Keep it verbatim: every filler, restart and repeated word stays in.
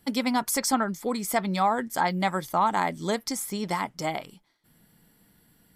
giving up six hundred forty-seven yards. I never thought I'd live to see that day.